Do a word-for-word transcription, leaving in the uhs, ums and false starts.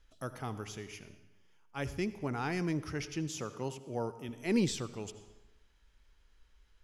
our conversation. I think when I am in Christian circles or in any circles,